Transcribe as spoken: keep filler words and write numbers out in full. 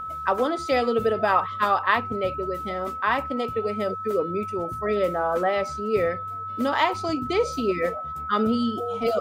I want to share a little bit about how I connected with him. I connected with him through a mutual friend uh, last year. No, actually this year. Um, he helped